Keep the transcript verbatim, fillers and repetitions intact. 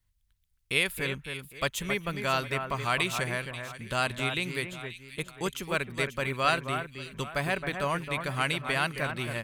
ਇਹ ਫ਼ਿਲਮ ਪੱਛਮੀ ਬੰਗਾਲ ਦੇ ਪਹਾੜੀ ਸ਼ਹਿਰ ਦਾਰਜੀਲਿੰਗ ਵਿੱਚ ਇੱਕ ਉੱਚ ਵਰਗ ਦੇ ਪਰਿਵਾਰ ਦੀ ਦੁਪਹਿਰ ਬਿਤਾਉਣ ਦੀ ਕਹਾਣੀ ਬਿਆਨ ਕਰਦੀ ਹੈ।